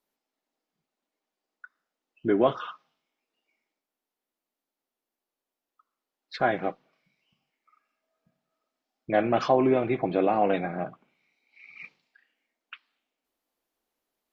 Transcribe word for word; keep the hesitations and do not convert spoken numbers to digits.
หรือว่าใช่ครับงั้นมาเข้าเรื่องที่ผมจะเล่าเลยนะฮะ